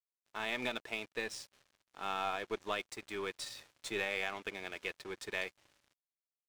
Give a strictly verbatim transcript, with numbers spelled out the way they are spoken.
I am going to paint this. Uh, I would like to do it today. I don't think I'm going to get to it today.